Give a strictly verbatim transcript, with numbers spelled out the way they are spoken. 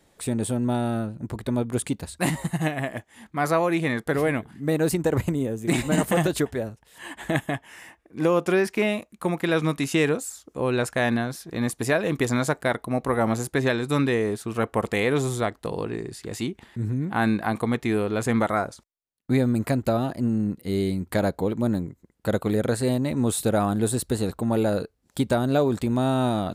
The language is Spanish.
acciones son más, un poquito más brusquitas. Más aborígenes, pero bueno. Menos intervenidas, digamos, menos photoshopeadas. Lo otro es que como que los noticieros o las cadenas en especial empiezan a sacar como programas especiales donde sus reporteros, sus actores y así uh-huh. han, han cometido las embarradas. Uy, me encantaba en, en Caracol, bueno, en Caracol y R C N mostraban los especiales como la... Quitaban la última